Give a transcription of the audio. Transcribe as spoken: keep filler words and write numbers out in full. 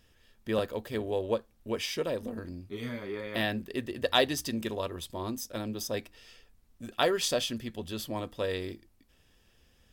be like, okay, well, what, what should I learn? Yeah, yeah, yeah. And it, it, I just didn't get a lot of response. And I'm just like, Irish session people just want to play